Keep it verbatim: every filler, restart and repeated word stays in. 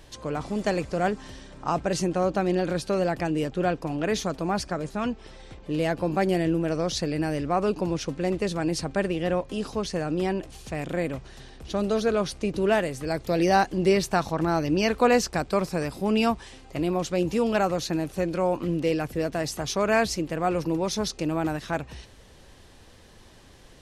La Junta Electoral ha presentado también el resto de la candidatura al Congreso. A Tomás Cabezón le acompañan el número dos, Elena del Vado, y como suplentes Vanessa Perdiguero y José Damián Ferrero. Son dos de los titulares de la actualidad de esta jornada de miércoles, catorce de junio. Tenemos veintiún grados en el centro de la ciudad a estas horas, intervalos nubosos que no van a dejar